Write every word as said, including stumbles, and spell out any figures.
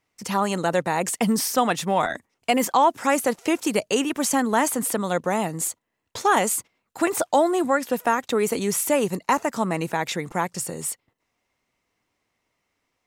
Italian leather bags, and so much more. And is all priced at fifty to eighty percent less than similar brands. Plus, Quince only works with factories that use safe and ethical manufacturing practices.